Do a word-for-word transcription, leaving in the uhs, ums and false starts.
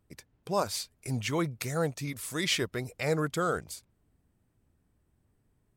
Plus, enjoy guaranteed free shipping and returns.